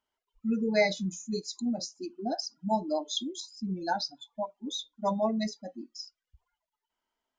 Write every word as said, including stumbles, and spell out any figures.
Produeix uns fruits comestibles molt dolços, similars als cocos, però molt més petits.